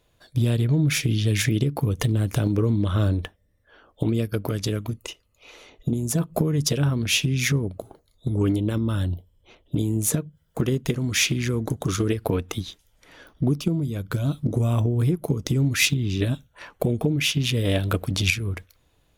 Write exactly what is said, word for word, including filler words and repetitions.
Byareeba omushaija ajwaire ekooti natambura omu muhanda. Omuyaga gwagira guti, ninza kukworekyera aha mushaija ogu ngu nyine amaani, ninza kureetera omushaija ogu kujura ekooti ye. Gutyo omuyaga gwahuuha ekooti y'omushaija kwonka omushaija yayanga kugijuura.